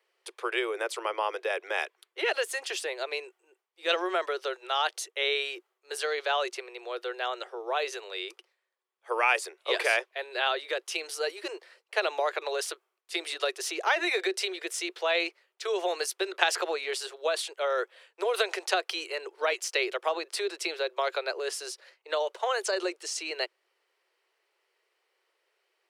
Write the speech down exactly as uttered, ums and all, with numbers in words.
to Purdue, and that's where my mom and dad met. Yeah, that's interesting. I mean, you got to remember they're not a Missouri Valley team anymore. They're now in the Horizon League. Horizon, okay. Yes. And now you got teams that you can kind of mark on the list of teams you'd like to see. I think a good team you could see play, two of them, it's been the past couple of years, is Western or Northern Kentucky and Wright State. They're probably two of the teams I'd mark on that list as, you know, opponents I'd like to see in that.